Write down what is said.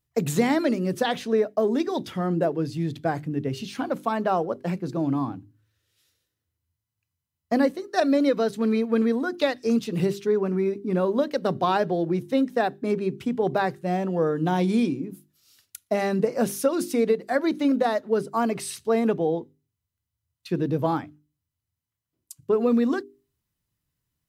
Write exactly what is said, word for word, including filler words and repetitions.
examining. It's actually a legal term that was used back in the day. She's trying to find out what the heck is going on. And I think that many of us, when we when we look at ancient history, when we you know look at the Bible, we think that maybe people back then were naive and they associated everything that was unexplainable to the divine. But when we look